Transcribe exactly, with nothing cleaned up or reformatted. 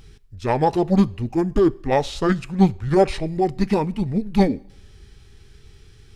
জামা কাপড়ের দোকানটায় প্লাস সাইজ গুলোর বিরাট সম্ভার দেখে আমি তো মুগ্ধ।